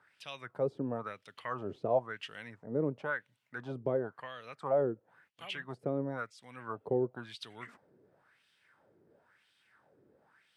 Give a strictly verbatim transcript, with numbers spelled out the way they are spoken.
tell the customer that the cars are salvage or anything. They don't check. They just buy your car. That's what I heard. The chick was telling me that's one of her coworkers used to work for.